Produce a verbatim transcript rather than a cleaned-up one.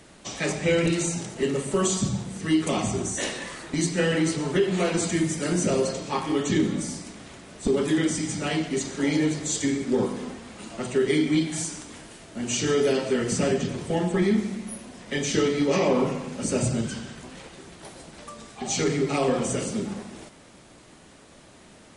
has parodies in the first three classes. These parodies were written by the students themselves to popular tunes. So what you're going to see tonight is creative student work. After eight weeks, I'm sure that they're excited to perform for you and show you our assessment. And show you our assessment.